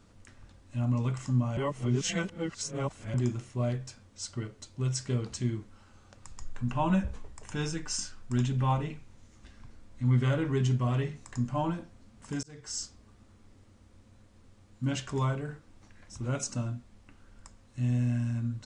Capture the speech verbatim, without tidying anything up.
And I'm going to look for my and do the flight script. Let's go to Component, Physics, Rigid Body. And we've added Rigid Body, Component, Physics, Mesh Collider. So that's done. And